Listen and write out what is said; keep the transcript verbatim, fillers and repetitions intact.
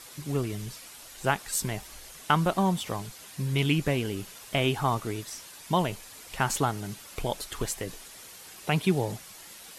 Williams, Zach Smith, Amber Armstrong, Millie Bailey, A. Hargreaves, Molly, Cass Landman, Plot Twisted. Thank you all.